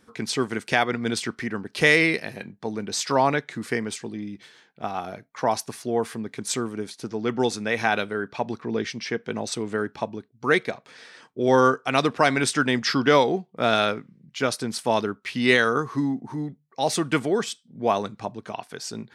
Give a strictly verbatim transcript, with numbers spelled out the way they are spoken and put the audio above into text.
Conservative Cabinet Minister Peter MacKay and Belinda Stronach, who famously uh, crossed the floor from the Conservatives to the Liberals, and they had a very public relationship and also a very public breakup. Or another Prime Minister named Trudeau, uh, Justin's father Pierre, who who also divorced while in public office. And